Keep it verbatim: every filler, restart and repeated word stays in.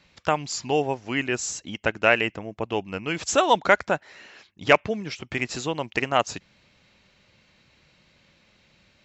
там снова вылез и так далее и тому подобное. Ну и в целом как-то я помню, что перед сезоном тринадцать